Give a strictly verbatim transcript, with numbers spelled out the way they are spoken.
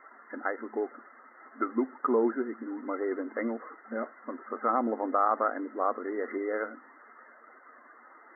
En eigenlijk ook de loop closen, ik noem het maar even in het Engels, ja. Van het verzamelen van data en het laten reageren.